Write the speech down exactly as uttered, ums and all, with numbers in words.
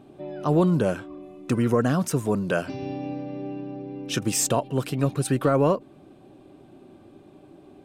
I wonder, do we run out of wonder? Should we stop looking up as we grow up?